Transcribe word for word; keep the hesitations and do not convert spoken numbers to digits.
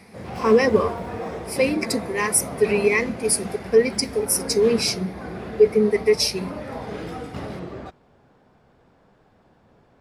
However, failed to grasp the realities of the political situation within the duchy.